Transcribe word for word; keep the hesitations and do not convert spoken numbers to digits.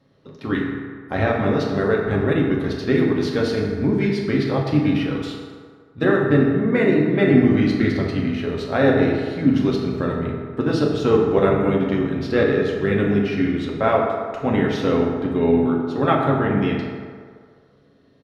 three. I have my list of my red pen ready because today we're discussing movies based on T V shows. There have been many, many movies based on T V shows. I have a huge list in front of me. For this episode, what I'm going to do instead is randomly choose about twenty or so to go over. So we're not covering the entire